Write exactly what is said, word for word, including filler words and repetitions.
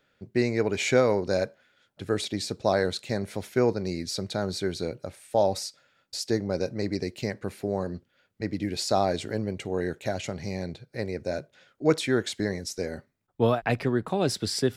being able to show that diversity suppliers can fulfill the needs. Sometimes there's a, a false stigma that maybe they can't perform, maybe due to size or inventory or cash on hand, any of that. What's your experience there? Well, I can recall a specific